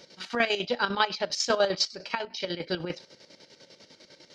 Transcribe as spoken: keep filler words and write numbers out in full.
afraid I might have soiled the couch a little with